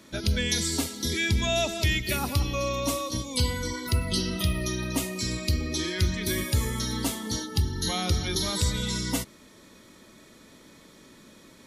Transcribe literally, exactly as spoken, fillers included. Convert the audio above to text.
É penso que vou ficar louco. Eu te dei tudo, mas mesmo assim